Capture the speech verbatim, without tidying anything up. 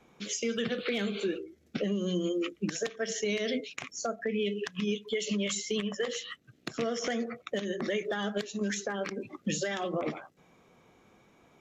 Se eu de repente hum, desaparecer, só queria pedir que as minhas cinzas fossem uh, deitadas no estado José Alvalade.